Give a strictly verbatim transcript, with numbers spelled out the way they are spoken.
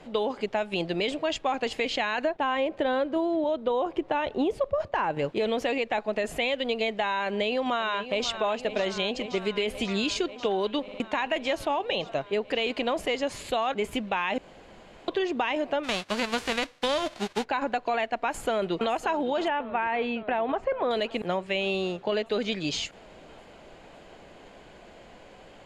O odor que tá vindo, mesmo com as portas fechadas, tá entrando o odor que tá insuportável. E eu não sei o que tá acontecendo, ninguém dá nenhuma, nenhuma resposta pra gente devido a esse lixo todo e cada dia só aumenta. Eu creio que não seja só desse bairro, outros bairros também, porque você vê pouco o carro da coleta passando. Nossa rua já vai para uma semana que não vem coletor de lixo.